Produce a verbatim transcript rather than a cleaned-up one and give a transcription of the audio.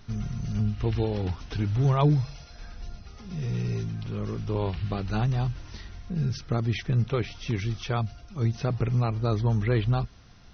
powołał Trybunał do, do badania sprawy świętości życia ojca Bernarda z Wąbrzeźna.